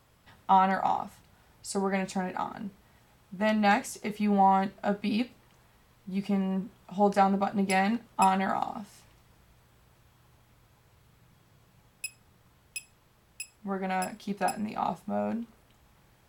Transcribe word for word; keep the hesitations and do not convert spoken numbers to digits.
on or off. So we're going to turn it on. Then next, if you want a beep, you can hold down the button again, on or off. We're going to keep that in the off mode.